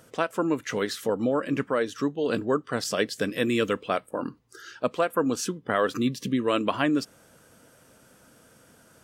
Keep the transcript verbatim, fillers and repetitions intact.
Platform of choice for more enterprise Drupal and WordPress sites than any other platform. A platform with superpowers needs to be run behind the